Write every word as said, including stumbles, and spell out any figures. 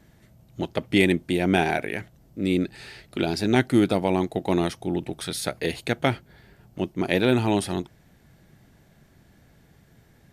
mutta pienempiä määriä, niin kyllähän se näkyy tavallaan kokonaiskulutuksessa ehkäpä, mutta mä edelleen haluan sanoa,